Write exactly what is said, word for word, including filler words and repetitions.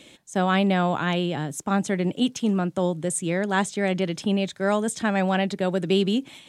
So I know I uh, sponsored an eighteen-month-old this year. Last year I did a teenage girl. This time I wanted to go with a baby.